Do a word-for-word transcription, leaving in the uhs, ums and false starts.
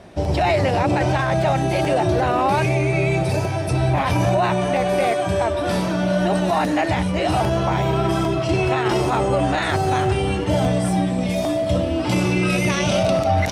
ช่วยเหลือประชาชนที่เดือดร้อนพวกเด็กๆกับทุกคนนั่นแหละที่ออกไปค่ะขอบคุณมากค่ะ